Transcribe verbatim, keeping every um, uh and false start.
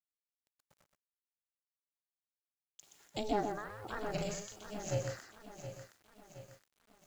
Язык, язык, язык.